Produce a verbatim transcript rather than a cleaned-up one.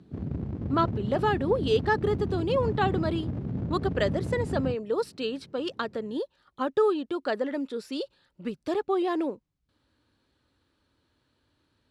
మా పిల్లవాడు ఏకాగ్రతతోనే ఉంటాడు మరి. ఒక ప్రదర్శన సమయంలో స్టేజ్పై అతన్ని అటూ ఇటూ కదలడం చూసి బిత్తరపోయాను.